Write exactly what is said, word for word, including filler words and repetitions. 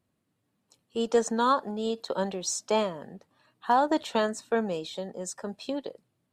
He does not need to understand how the transformation is computed.